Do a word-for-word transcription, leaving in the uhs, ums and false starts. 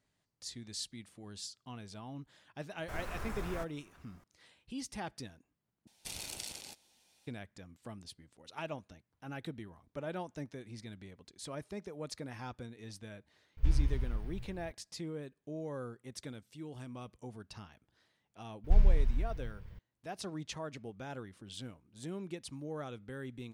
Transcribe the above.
to the Speed Force on his own. I th- I, I think that he already hmm, he's tapped in. Connect him from the Speed Force. I don't think, and I could be wrong, but I don't think that he's going to be able to. So I think that what's going to happen is that he's either going to reconnect to it or it's going to fuel him up over time. Uh, one way or the other, that's a rechargeable battery for Zoom. Zoom gets more out of Barry being